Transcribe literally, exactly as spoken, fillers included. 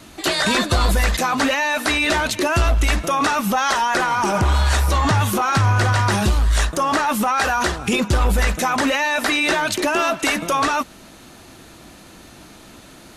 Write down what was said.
Então vem cá, mulher, vira de canto e toma vara. Toma vara, toma vara. Então vem cá, mulher, vira de canto e toma